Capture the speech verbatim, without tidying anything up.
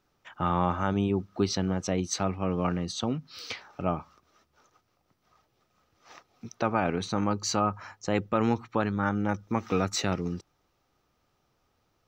हामी यो क्वेशनमा चाहिँ छलफल गर्नेछौँ र तपाईहरु समक्ष चाहिँ प्रमुख परिमाणात्मक लक्ष्यहरु हुन्छ।